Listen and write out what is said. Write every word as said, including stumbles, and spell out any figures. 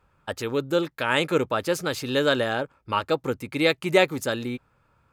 हाचेबद्दल कांय करपाचेंच नाशिल्लें जाल्यार म्हाका प्रतिक्रिया कित्याक विचारली?